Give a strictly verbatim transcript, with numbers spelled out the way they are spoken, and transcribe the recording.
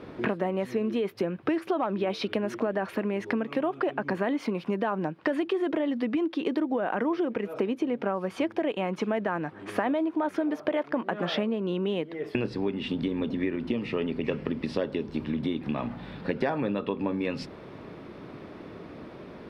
Оправдание своим действиям. По их словам, ящики на складах с армейской маркировкой оказались у них недавно. Казаки забрали дубинки и другое оружие у представителей правого сектора и антимайдана. Сами они к массовым беспорядкам отношения не имеют. На сегодняшний день мотивируют тем, что они хотят приписать этих людей к нам. Хотя мы на тот момент